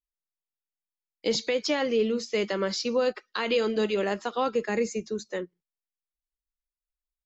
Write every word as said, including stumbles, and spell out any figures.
Espetxealdi luze eta masiboek are ondorio latzagoak ekarri zituzten.